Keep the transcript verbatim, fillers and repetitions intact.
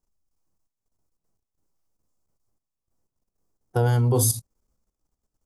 تمام، بص.